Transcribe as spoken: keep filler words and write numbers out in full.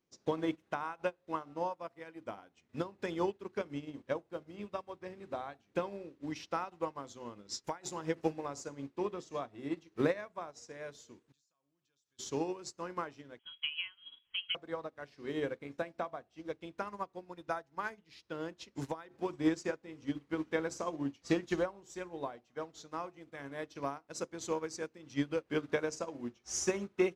conectada com a nova realidade. Não tem outro caminho, é o caminho da modernidade. Então, o Estado do Amazonas faz uma reformulação em toda a sua rede, leva acesso de saúde às pessoas. Então, imagina que Gabriel da Cachoeira, quem está em Tabatinga, quem está numa comunidade mais distante, vai poder ser atendido pelo telesaúde. Se ele tiver um celular e tiver um sinal de internet lá, essa pessoa vai ser atendida pelo telesaúde, sem ter